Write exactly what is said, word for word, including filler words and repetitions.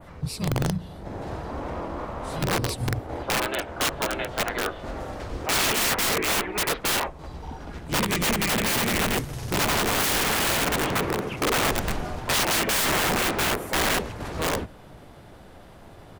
What's up, man? What's up, this man? Flying in, I'm flying in, trying to get her. Give me, give me, give me, give me, give me.